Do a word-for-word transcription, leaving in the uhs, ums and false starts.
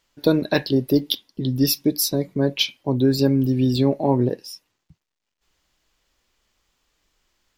À Burton Athletic, il dispute cinq matchs en deuxième division anglaise.